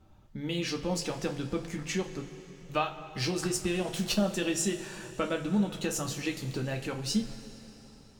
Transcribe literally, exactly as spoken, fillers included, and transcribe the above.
Mais je pense qu'en termes de pop culture, peut, va, j'ose l'espérer, en tout cas intéresser pas mal de monde. En tout cas, c'est un sujet qui me tenait à cœur aussi.